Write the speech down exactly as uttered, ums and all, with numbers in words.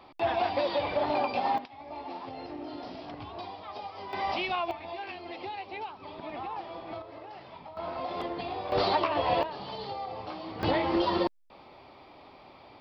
Chiva, municiones, municiones, Chiva, municiones, municiones.